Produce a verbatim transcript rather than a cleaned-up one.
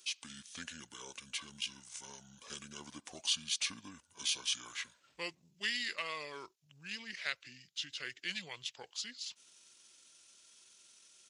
be thinking about in terms of um, handing over their proxies to the association? Well, we are really happy to take anyone's proxies.